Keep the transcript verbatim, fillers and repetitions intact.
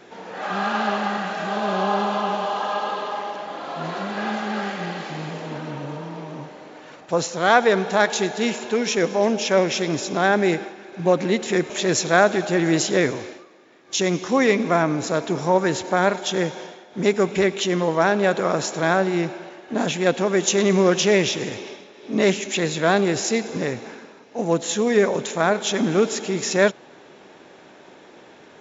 Pozdravljam takже tých, którzy włączą się z nami w modlitwie przez radio i telewizję. Dziękuję wam za duchowe wsparcie mego pielgrzymowania do Australii na Światowy Dzień Młodzieży. Niech przezwanie Sydney owocuje otwarciem ludzkich serc.